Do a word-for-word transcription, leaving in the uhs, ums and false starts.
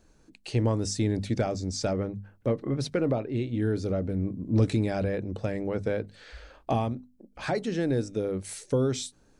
came on the scene in two thousand seven, but it's been about eight years that I've been looking at it and playing with it. Um, hydrogen is the first